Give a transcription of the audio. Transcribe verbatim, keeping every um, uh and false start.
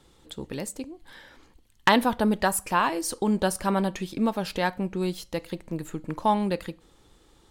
zu belästigen. Einfach damit das klar ist und das kann man natürlich immer verstärken durch, der kriegt einen gefüllten Kong, der kriegt